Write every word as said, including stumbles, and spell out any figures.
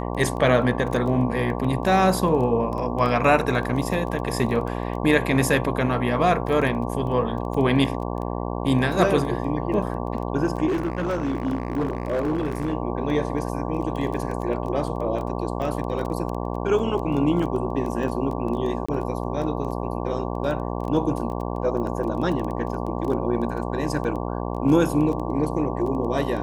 es para meterte algún eh, puñetazo o, o agarrarte la camiseta, qué sé yo. Mira que en esa época no había V A R, peor en fútbol juvenil. Y nada, claro, pues... pues imagínate. Pues es que es verdad, y, y bueno, a uno le enseñan como que no, ya si ves que estás mucho, tú ya empiezas a estirar tu brazo para darte tu espacio y toda la cosa, pero uno como niño pues no piensa eso, uno como niño dice, bueno, estás jugando, estás concentrado en jugar, no concentrado en hacer la maña, ¿me cachas? Porque bueno, obviamente la experiencia, pero no es, uno, no es con lo que uno vaya